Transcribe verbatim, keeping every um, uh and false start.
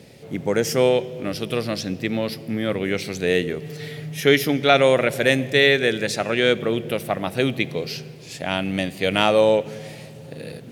Y por eso nosotros nos sentimos muy orgullosos de ello. Sois un claro referente del desarrollo de productos farmacéuticos. Se han mencionado